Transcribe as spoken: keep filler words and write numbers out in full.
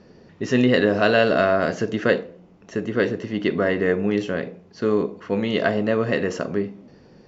recently had a halal uh certified certified certificate by the MUIS right so for me I never had the subway